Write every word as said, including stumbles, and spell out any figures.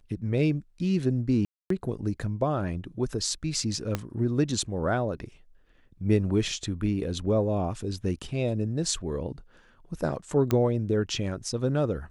It may even be frequently combined with a species of religious morality. Men wish to be as well off as they can in this world without foregoing their chance of another.